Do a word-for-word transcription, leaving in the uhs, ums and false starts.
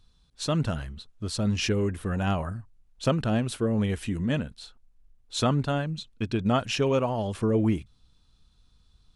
Sometimes the sun showed for an hour, sometimes for only a few minutes. Sometimes it did not show at all for a week.